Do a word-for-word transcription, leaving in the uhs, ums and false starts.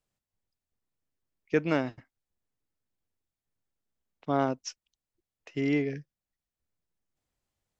कितना है? पाँच। ठीक है।